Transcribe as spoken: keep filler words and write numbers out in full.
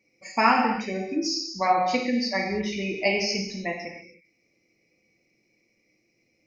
found in turkeys, while chickens are usually asymptomatic.